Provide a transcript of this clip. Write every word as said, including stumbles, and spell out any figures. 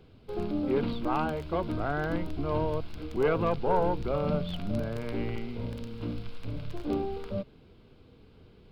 It's like a banknote with a bogus name.